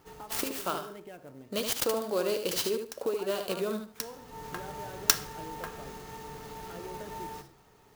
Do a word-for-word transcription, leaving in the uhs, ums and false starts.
FIFA n'ekitongole ekirikukulira ebyo